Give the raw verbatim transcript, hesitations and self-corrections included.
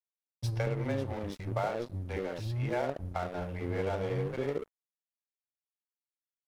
Els termes municipals de Garcia a la Ribera d'Ebre